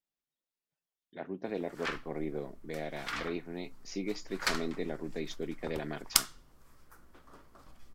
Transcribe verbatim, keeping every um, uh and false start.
La ruta de largo recorrido Beara-Bravne sigue estrechamente la ruta histórica de la marcha.